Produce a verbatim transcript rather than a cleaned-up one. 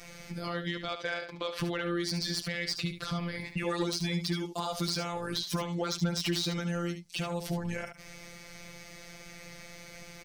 They'll argue about that, but for whatever reasons, Hispanics keep coming. You're listening to Office Hours from Westminster Seminary, California.